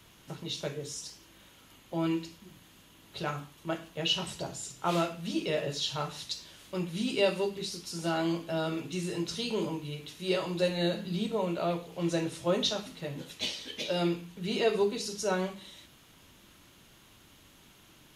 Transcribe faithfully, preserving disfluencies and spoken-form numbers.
noch nicht vergisst. Und klar, man, er schafft das. Aber wie er es schafft und wie er wirklich sozusagen ähm, diese Intrigen umgeht, wie er um seine Liebe und auch um seine Freundschaft kämpft, ähm, wie er wirklich sozusagen